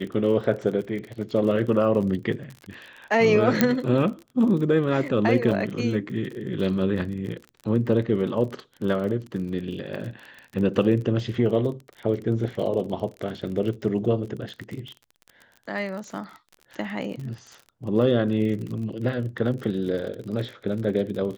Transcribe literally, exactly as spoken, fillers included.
يكون هو خد سنتين، إحنا إن شاء الله هيكون أقرب من كده يعني. هو ايوه. اه هو دايما حتى والله كان ايوه بيقول اكيد. لك ايه لما يعني وانت راكب القطر، لو عرفت ان ال ان الطريق اللي انت ماشي فيه غلط، حاول تنزل في اقرب محطة عشان درجة الرجوع ما تبقاش كتير. ايوه صح، دي حقيقة. بس والله يعني م- لا الكلام في ال- المناقشة في الكلام ده جامد قوي